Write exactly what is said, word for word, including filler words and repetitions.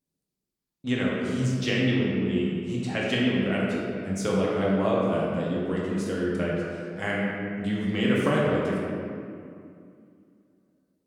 You know, he's genuinely he has genuine gratitude, and so, like, I love that that you're breaking stereotypes, and you've made a friend, like, if